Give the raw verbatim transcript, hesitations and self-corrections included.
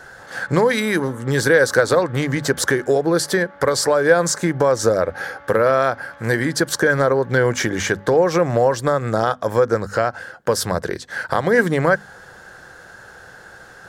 Ну и не зря я сказал, Дни Витебской области, про славянский базар, про Витебское народное училище тоже можно на ВДНХ посмотреть. А мы внимательно...